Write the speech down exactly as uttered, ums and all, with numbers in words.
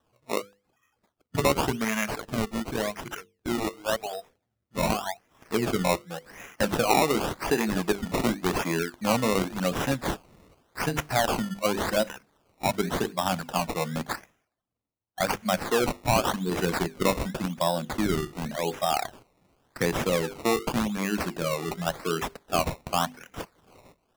but production manager kind of reach out to the new level uh, Asia movement. And so I was sitting in a different seat this year. Normally, you know, since since passing oh seven, I've been sitting behind the console mix. I, my first passing was as a production team volunteer in oh five. Okay, so fourteen years ago was my first uh, conference.